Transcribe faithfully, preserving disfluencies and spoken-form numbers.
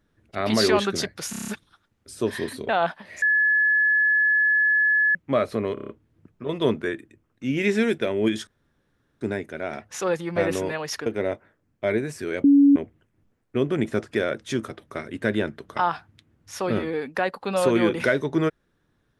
あんまりフィッシ美味しくない。ュチップス。いそうそうそう。や、まあ、その、ロンドンってイギリスよりとは美味しくないから、そうです。有名ですね。あの、美味しく。だから、あれですよ、やっぱ、ロンドンに来た時は中華とかイタリアンとか、あ、そううん、いう外国のそういう料理。外国の